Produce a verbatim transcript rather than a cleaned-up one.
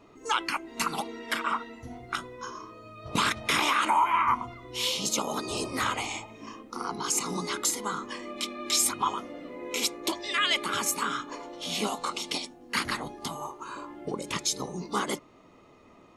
なかったのか。バカ野郎、非常になれ。甘さをなくせば貴様はきっと慣れたはずだ。よく聞けカカロット、俺たちの生まれ